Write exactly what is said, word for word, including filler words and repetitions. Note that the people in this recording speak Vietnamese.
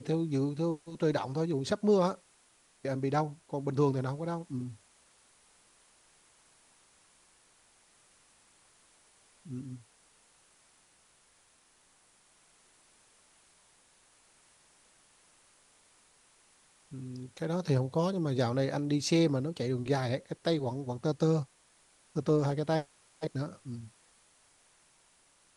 theo dự theo trời động thôi, dù sắp mưa á thì anh bị đau, còn bình thường thì nó không có đau. Ừ. Ừ. Ừ. Cái đó thì không có, nhưng mà dạo này anh đi xe mà nó chạy đường dài ấy, cái tay quặn quặn tơ tơ tơ tơ hai cái tay nữa. Ừ.